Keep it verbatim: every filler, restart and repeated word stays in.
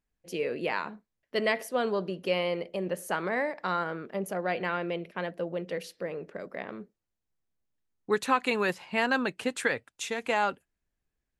do, yeah. The next one will begin in the summer. Um, and so right now I'm in kind of the winter spring program. We're talking with Hannah McKittrick. Check out